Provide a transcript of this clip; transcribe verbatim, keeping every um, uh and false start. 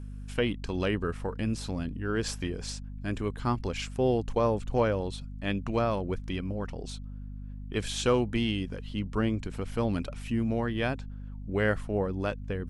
fate to labor for insolent Eurystheus, and to accomplish full twelve toils, and dwell with the immortals. If so be that he bring to fulfillment a few more yet, wherefore let there